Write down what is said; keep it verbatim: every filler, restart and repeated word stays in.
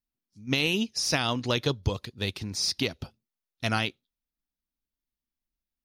may sound like a book they can skip. And I